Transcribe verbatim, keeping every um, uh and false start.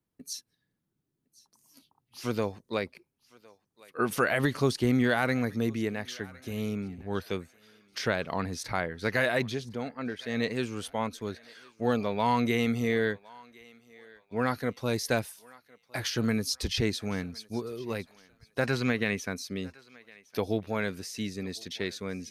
for the like or for every close game, you're adding like maybe an extra game worth of tread on his tires. Like I, I just don't understand it. His response was, "We're in the long game here. We're not going to play Steph extra minutes to chase wins." Like that doesn't make any sense to me. The whole point of the season is to chase wins.